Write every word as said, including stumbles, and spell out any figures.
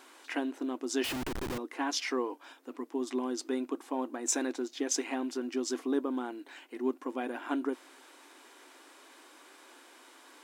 strengthen opposition to Fidel Castro. The proposed law is being put forward by Senators Jesse Helms and Joseph Lieberman. It would provide a hundred